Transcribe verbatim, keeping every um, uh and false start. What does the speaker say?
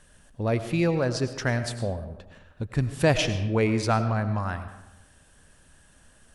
Well, I feel as if transformed. A confession weighs on my mind.